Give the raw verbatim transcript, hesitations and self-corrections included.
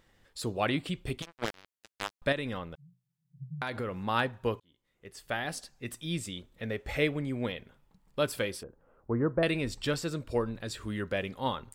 So why do you keep picking betting on them? I go to MyBookie. It's fast, it's easy, and they pay when you win. Let's face it, where you're betting is just as important as who you're betting on.